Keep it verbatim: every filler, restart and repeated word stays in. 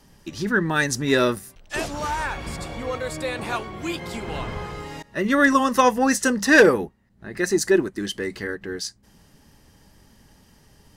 He reminds me of... At last! You understand how weak you are! And Yuri Lowenthal voiced him too! I guess he's good with douchebag characters.